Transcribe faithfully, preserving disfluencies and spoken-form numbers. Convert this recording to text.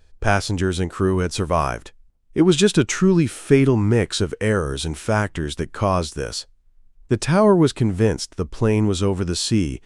Passengers and crew had survived. It was just a truly fatal mix of errors and factors that caused this. The tower was convinced the plane was over the sea